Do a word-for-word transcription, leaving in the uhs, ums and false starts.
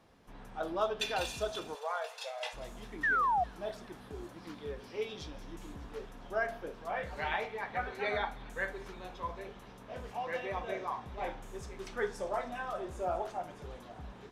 I love it. They got such a variety, guys. Like you can get Mexican food, you can get Asian, you can get breakfast, right? Right. Yeah. Yeah. Yeah. yeah. Breakfast and lunch all day. Every all day, all day long. Like it's, it's crazy. So right now it's uh, what time is it right now?